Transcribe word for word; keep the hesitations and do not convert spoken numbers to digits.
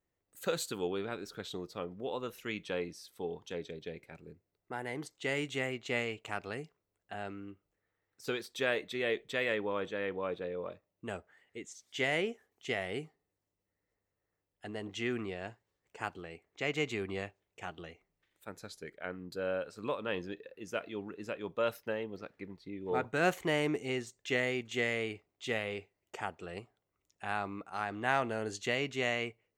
First of all, we've had this question all the time. What are the three J's for J J J Cadlin? My name's J J J Cadley. Um, so it's J G A J A Y J A Y J A Y. No, it's J J and then Junior Cadley. J J Junior Cadley. Fantastic, and uh, it's a lot of names. Is that your is that your birth name? Was that given to you? Or? My birth name is J J J Cadley. Um, I'm now known as J J